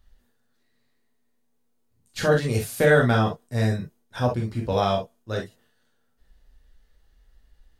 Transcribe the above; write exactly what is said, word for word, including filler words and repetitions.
charging a fair amount and helping people out. Like,